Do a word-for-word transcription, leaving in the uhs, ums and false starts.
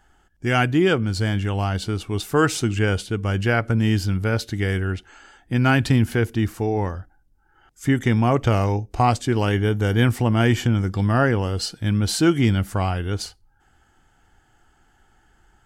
The idea of mesangiolisis was first suggested by Japanese investigators in nineteen fifty-four. Fukimoto postulated that inflammation of the glomerulus in Masugi nephritis